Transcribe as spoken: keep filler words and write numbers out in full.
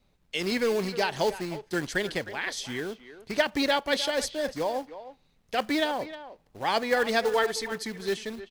And even when he got healthy during training camp last year, he got beat out by Shi Smith, y'all. Got beat out. Robbie already had the wide receiver two position.